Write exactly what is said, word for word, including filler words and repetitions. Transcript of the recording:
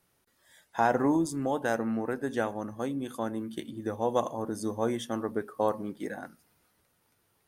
هر روز ما در مورد جوان‌هایی می‌خوانیم که ایده‌ها و آرزوهایشان را به کار می‌گیرند.